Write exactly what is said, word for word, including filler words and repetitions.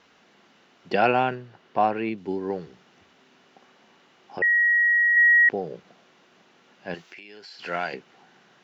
Jalan Pari Burong, Horpong, and Peirce Drive.